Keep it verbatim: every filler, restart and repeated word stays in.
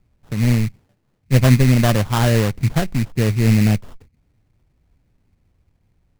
for me. If I'm thinking about Ohio or Kentucky still here in the next